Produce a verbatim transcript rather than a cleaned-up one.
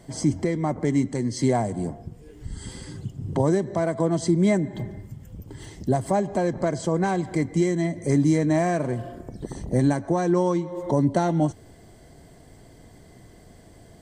Sistema penitenciario. Poder para conocimiento, la falta de personal que tiene el I N R, en la cual hoy contamos